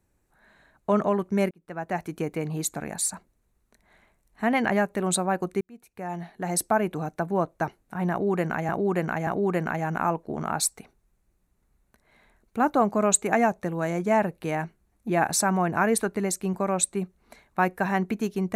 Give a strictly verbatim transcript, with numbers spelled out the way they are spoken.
On ollut merkittävä tähtitieteen historiassa. Hänen ajattelunsa vaikutti pitkään, lähes pari tuhatta vuotta, aina uuden ajan, uuden ajan, uuden ajan alkuun asti. Platon korosti ajattelua ja järkeä, ja samoin Aristoteleskin korosti, vaikka hän pitikin